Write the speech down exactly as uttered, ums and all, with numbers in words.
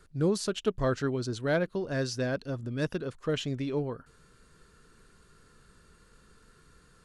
No such departure was as radical as that of the method of crushing the ore.